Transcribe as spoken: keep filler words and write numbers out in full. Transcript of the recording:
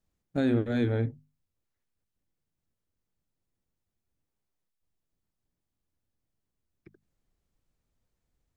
ايوه ايوه ايوه.